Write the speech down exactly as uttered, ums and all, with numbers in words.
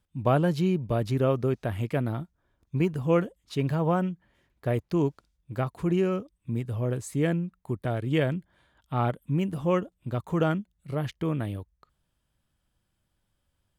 ᱵᱟᱞᱟᱡᱤ ᱵᱟᱡᱤᱨᱟᱣ ᱫᱚᱭ ᱛᱟᱦᱮᱸᱠᱟᱱᱟ ᱢᱤᱫᱦᱚᱲ ᱪᱮᱸᱜᱷᱟᱣᱟᱱ ᱠᱟᱹᱭᱛᱩᱠ ᱜᱟᱹᱠᱷᱩᱲᱤᱭᱟᱹ, ᱢᱤᱫᱦᱚᱲ ᱥᱤᱭᱟᱱ ᱠᱩᱴᱟᱹᱨᱤᱭᱟᱱ ᱟᱨ ᱢᱤᱫᱦᱚᱲ ᱜᱟᱹᱠᱷᱩᱲᱟᱱ ᱨᱟᱥᱴᱨᱚ ᱱᱟᱭᱚᱠ ᱾